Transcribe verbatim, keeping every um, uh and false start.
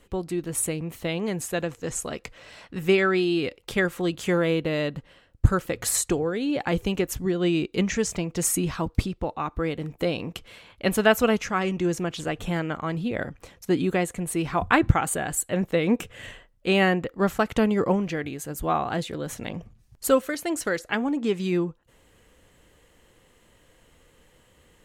people do the same thing instead of this like very carefully curated perfect story. I think it's really interesting to see how people operate and think. And so that's what I try and do as much as I can on here, so that you guys can see how I process and think and reflect on your own journeys as well as you're listening. So first things first, I want to give you